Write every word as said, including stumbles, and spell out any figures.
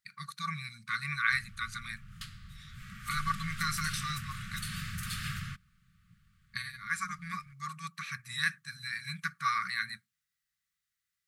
اكتر من التعليم العادي بتاع زمان. انا برضو ممكن اسالك سؤال برضو كده، آه عايز اعرف برضو التحديات اللي انت بتاع يعني